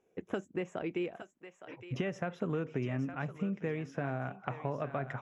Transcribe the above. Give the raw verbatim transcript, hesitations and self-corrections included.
It's this idea. It's this idea. Yes, absolutely. Yes, and absolutely. I think there is a, a whole, like a